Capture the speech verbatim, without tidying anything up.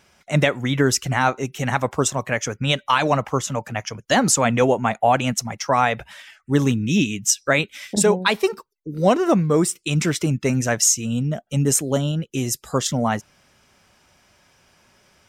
and that readers can have can have a personal connection with me, and I want a personal connection with them, so I know what my audience, my tribe really needs, right? Mm-hmm. So I think one of the most interesting things I've seen in this lane is personalized.